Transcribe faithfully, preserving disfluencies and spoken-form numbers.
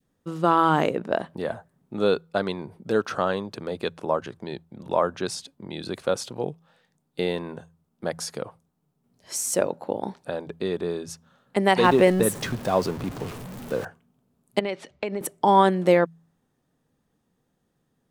vibe. Yeah. The I mean, they're trying to make it the largest mu- largest music festival in Mexico. So cool. And it is. And that they happens. Did, they had two thousand people there. And it's and it's on their